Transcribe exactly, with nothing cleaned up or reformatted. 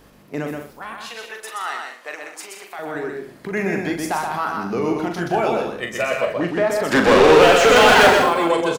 in a, in a fraction of the time that it would take if I were to put it in a big stock pot and low country boil it. Exactly. We fast country boil it.